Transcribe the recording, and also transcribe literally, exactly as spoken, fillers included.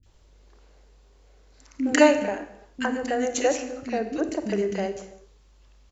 гайка она там началась как будто полетать